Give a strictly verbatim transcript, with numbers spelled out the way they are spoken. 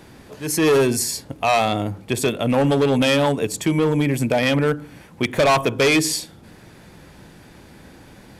This is uh, just a, a normal little nail. It's two millimeters in diameter. We cut off the base.